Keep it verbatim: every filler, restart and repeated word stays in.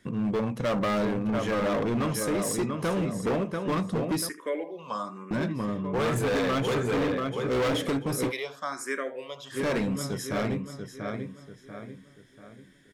um bom trabalho um no trabalho, geral. Eu não, não sei se não tão sei bom tão quanto bom, um psicólogo humano, né, mano? Pois é, eu acho, pois que, é, ele, pois eu é, acho que ele conseguiria fazer alguma diferença, sabe? Sabe? Sabe?